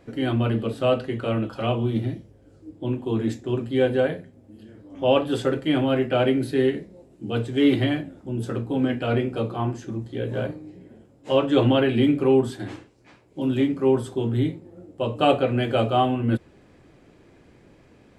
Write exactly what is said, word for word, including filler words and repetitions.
कि हमारी बरसात के कारण ख़राब हुई हैं उनको रिस्टोर किया जाए, और जो सड़कें हमारी टारिंग से बच गई हैं उन सड़कों में टारिंग का काम शुरू किया जाए, और जो हमारे लिंक रोड्स हैं उन लिंक रोड्स को भी पक्का करने का काम उनमें